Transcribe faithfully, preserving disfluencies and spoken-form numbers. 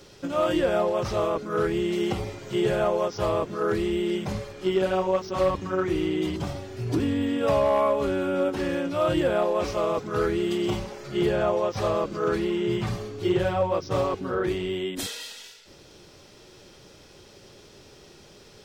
Oh yeah, what's up, Marine? Yeah, what's up, Marine? Yeah, what's up, Marine? We are living. Oh yeah, what's up, Marine? Yeah, what's up, Marine? Yeah, what's up, Marine?